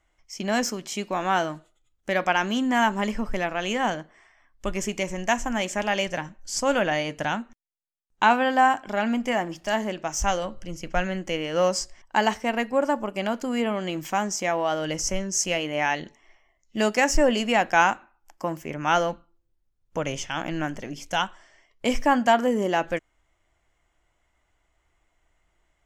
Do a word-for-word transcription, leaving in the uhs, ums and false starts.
sino de su chico amado. Pero para mí nada más lejos que la realidad, porque si te sentás a analizar la letra, solo la letra, habla realmente de amistades del pasado, principalmente de dos, a las que recuerda porque no tuvieron una infancia o adolescencia ideal. Lo que hace Olivia acá, confirmado por ella en una entrevista, es cantar desde la perspectiva